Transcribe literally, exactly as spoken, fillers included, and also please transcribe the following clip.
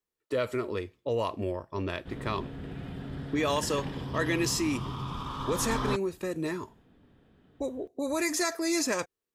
definitely a lot more on that to come. We also are going to see what's happening with FedNow. Well, what exactly is happening?